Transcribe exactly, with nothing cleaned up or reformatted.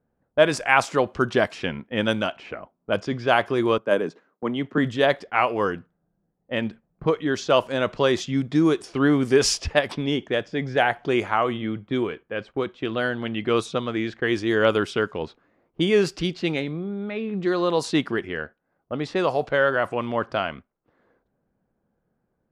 That is astral projection in a nutshell. That's exactly what that is. When you project outward and put yourself in a place, you do it through this technique. That's exactly how you do it. That's what you learn when you go some of these crazy or other circles. He is teaching a major little secret here. Let me say the whole paragraph one more time.